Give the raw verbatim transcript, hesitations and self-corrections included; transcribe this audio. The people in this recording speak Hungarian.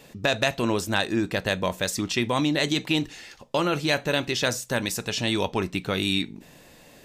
bebetonozná őket ebbe a feszültségbe, amin egyébként anarchiát teremt, és ez természetesen jó a politikai